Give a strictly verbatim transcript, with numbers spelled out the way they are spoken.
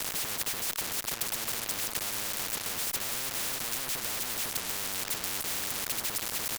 Možno, že dávnejšie to bolo niekedy na tých, čo